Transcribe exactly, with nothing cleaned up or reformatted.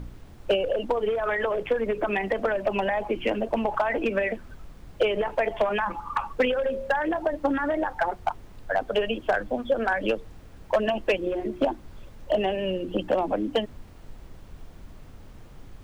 Eh, él podría haberlo hecho directamente, pero él tomó la decisión de convocar y ver eh, las personas, priorizar las personas de la casa, para priorizar funcionarios con experiencia en el sistema penitenciario.